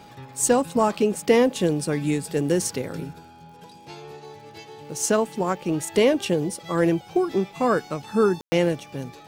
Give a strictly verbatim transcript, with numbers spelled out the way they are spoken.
Self-locking stanchions are used in this dairy. The self-locking stanchions are an important part of herd management.